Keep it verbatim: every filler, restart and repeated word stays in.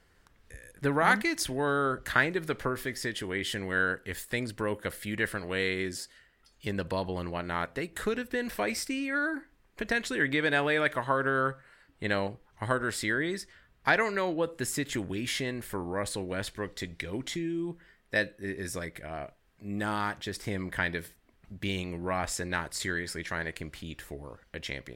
The Rockets were kind of the perfect situation where if things broke a few different ways in the bubble and whatnot, they could have been feistier potentially, or given L A like a harder, you know, a harder series. I don't know what the situation for Russell Westbrook to go to that is like uh, not just him kind of being Russ and not seriously trying to compete for a championship.